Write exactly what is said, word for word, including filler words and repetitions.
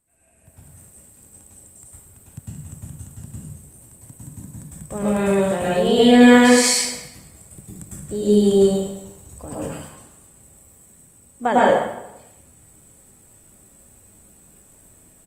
Contaginas y cono. Vale.